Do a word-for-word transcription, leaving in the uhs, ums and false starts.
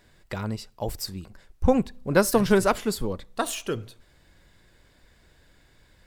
gar nicht aufzuwiegen. Punkt. Und das ist doch ein schönes Abschlusswort. Das stimmt.